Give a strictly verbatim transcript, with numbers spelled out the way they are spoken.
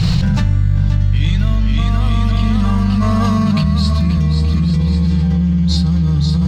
İnanmak, inanmak istiyorum sana.